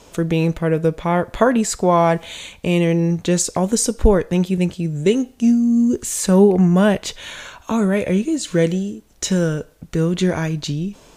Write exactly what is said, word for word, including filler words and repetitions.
for being part of the par party squad and just all the support. Thank you, thank you, thank you so much. All right, are you guys ready to build your I G?